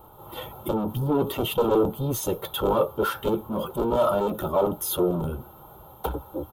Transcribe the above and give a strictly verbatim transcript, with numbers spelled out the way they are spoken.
Im Biotechnologiesektor besteht noch immer eine Grauzone.